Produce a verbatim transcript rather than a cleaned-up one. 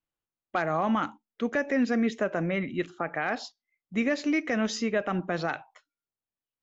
Però, home, tu que tens amistat amb ell i et fa cas, digues-li que no siga tan pesat.